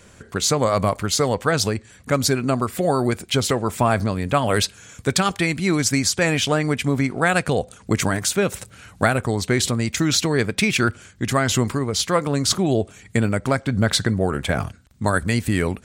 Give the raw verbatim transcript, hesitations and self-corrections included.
Priscilla About Priscilla Presley comes in at number four with just over five million dollars. The top debut is the Spanish-language movie Radical, which ranks fifth. Radical is based on the true story of a teacher who tries to improve a struggling school in a neglected Mexican border town. Mark Mayfield